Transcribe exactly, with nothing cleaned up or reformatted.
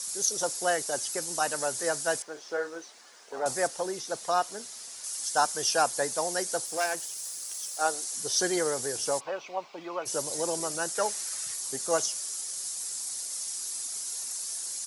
This is a flag that's given by the Revere Veterans Service, the Revere Police Department, Stop and Shop. They donate the flags on the city of Revere. So here's one for you as a little memento, because